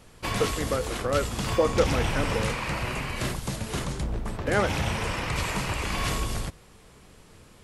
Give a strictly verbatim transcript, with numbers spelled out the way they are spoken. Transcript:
Took me by surprise and fucked up my tempo. Damn it.